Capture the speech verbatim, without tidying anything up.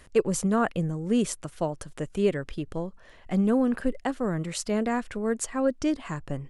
It was not in the least the fault of the theater people, and no one could ever understand afterwards how it did happen.